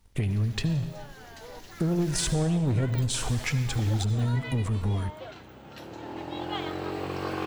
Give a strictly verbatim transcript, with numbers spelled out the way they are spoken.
January tenth. Early this morning, we had the misfortune to lose a man overboard.